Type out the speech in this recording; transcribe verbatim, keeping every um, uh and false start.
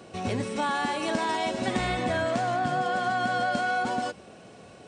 in the firelight.